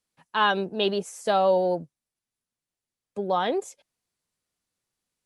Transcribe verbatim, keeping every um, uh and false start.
um, maybe so blunt.